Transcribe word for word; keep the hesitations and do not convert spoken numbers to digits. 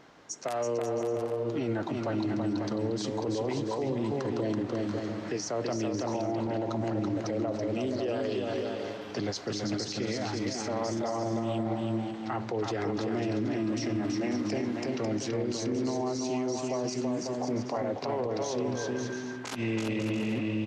estado en acompañamiento psicológico y pues bueno, he estado también con el acompañamiento de la familia y de las personas que han estado al lado mío apoyándome emocionalmente. Entonces no ha sido fácil como para todos. ¿Sí? Y